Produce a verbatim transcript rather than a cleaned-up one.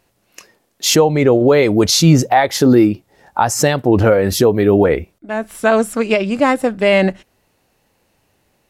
show me the way, which she's actually, I sampled her and showed me the way. That's so sweet. Yeah, you guys have been